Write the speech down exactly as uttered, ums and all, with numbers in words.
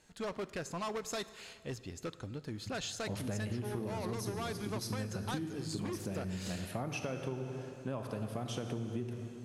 to our podcast on our website sbs.com.au slash cycling central or log a ride with our friends at Zwift. Deine Veranstaltung, ne, auf deiner Veranstaltung wird